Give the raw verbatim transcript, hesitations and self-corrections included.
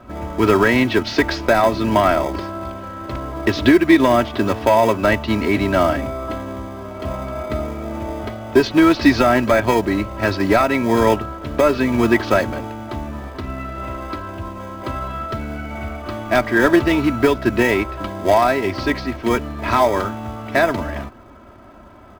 with a range of six thousand miles. It's due to be launched in the fall of nineteen eighty-nine. This newest design by Hobie has the yachting world buzzing with excitement. After everything he'd built to date, why a sixty foot power catamaran?